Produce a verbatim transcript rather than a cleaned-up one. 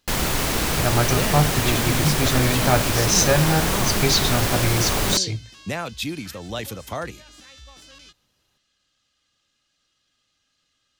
La maggior parte dei libri sperimentali da A S M R spesso sono stati discussi. Now Judy's the life of the party.